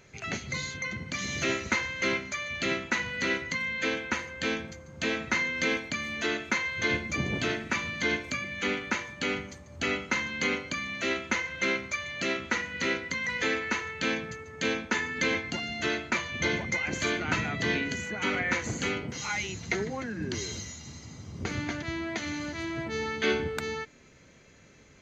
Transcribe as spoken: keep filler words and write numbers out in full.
Idol.